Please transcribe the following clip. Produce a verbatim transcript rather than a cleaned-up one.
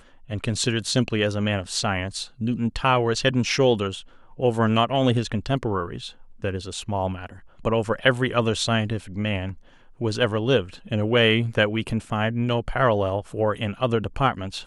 and considered simply as a man of science, Newton towers head and shoulders over not only his contemporaries, that is a small matter, but over every other scientific man who has ever lived, in a way that we can find no parallel for in other departments